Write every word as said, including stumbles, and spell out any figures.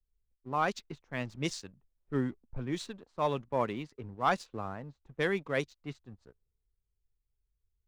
Light is transmitted through pellucid solid bodies in right lines to very great distances.